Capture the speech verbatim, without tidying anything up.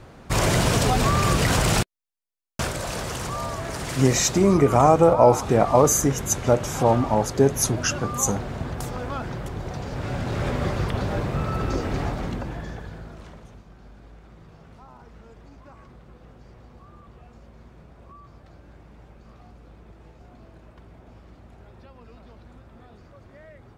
Wir stehen gerade auf der Aussichtsplattform auf der Zugspitze.